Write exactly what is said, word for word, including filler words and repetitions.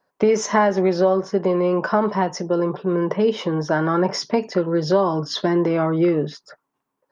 This has resulted in incompatible implementations and unexpected results when they are used.